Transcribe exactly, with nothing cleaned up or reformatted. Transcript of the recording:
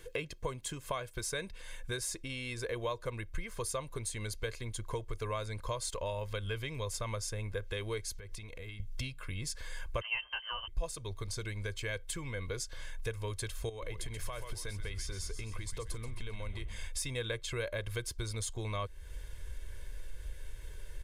eight point two five percent. This is a welcome reprieve for some consumers battling to cope with the rising cost of living, while some are saying that they were expecting a decrease. But possible considering that you had two members that voted for a twenty-five percent basis increase. Doctor Lumkile Mondi, Senior Lecturer at Wits Business School now.